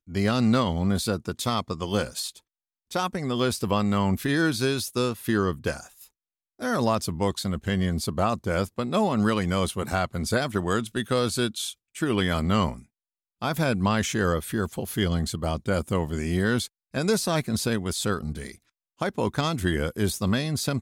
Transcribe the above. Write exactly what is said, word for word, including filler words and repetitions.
The unknown is at the top of the list. Topping the list of unknown fears is the fear of death. There are lots of books and opinions about death, but no one really knows what happens afterwards because it's truly unknown. I've had my share of fearful feelings about death over the years, and this I can say with certainty. Hypochondria is the main symptom